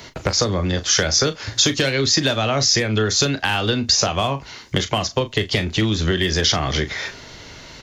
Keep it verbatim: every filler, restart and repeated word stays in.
personne va venir toucher à ça. Ceux qui auraient aussi de la valeur, c'est Anderson, Allen puis Savard, mais je pense pas que Kent Hughes veut les échanger.